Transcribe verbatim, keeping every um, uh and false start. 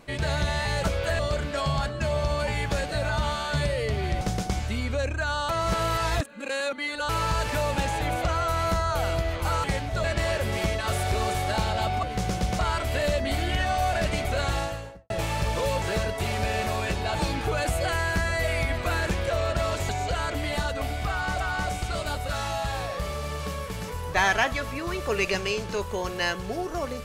Attorno a noi vedrai, ti verrà tremila come si fa a tenermi nascosta la parte migliore di te, poterti meno e la dunque sei per conoscermi ad un passo da te. Da Radio Più in collegamento con Muro